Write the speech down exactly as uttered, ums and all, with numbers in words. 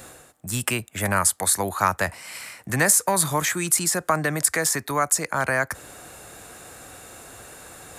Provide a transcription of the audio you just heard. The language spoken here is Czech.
Díky, že nás posloucháte. Dnes o zhoršující se pandemické situaci a reakci